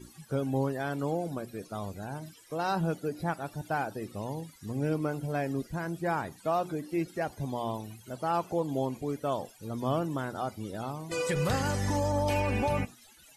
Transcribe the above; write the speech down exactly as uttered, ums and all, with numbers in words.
Kemoy ano mai te tau ra kla he ke chak akata te ko menge man khlai nu than chai to ke chi chap thmong la ta kon mon pui to la mon man ot ni a chama kon mon